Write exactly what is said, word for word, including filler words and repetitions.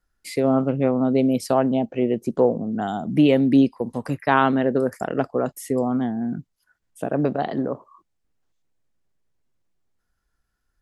Perché uno dei miei sogni è aprire tipo un B and B con poche camere dove fare la colazione, sarebbe bello.